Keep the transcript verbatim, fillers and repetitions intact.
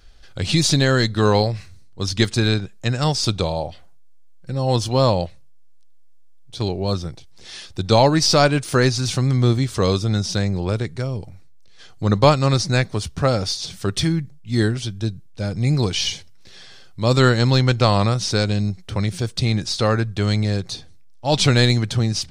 A Houston area girl was gifted an Elsa doll, and all was well, until it wasn't. The doll recited phrases from the movie Frozen and sang "Let It Go." When a button on its neck was pressed, for two years it did that in English. Mother Emily Madonna said in twenty fifteen it started doing it alternating between